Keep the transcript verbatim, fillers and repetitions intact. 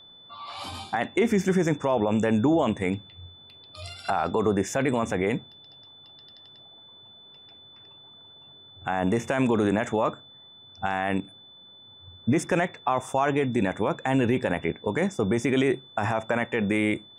And if you're still facing problem, then do one thing. Uh, go to the setting once again. And this time go to the network and disconnect or forget the network and reconnect it. Okay, so basically I have connected the